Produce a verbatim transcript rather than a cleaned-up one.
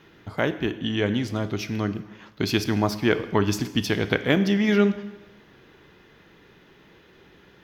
хайпе, и о них знают очень многие. То есть если в Москве, ой, если в Питере это M-Division,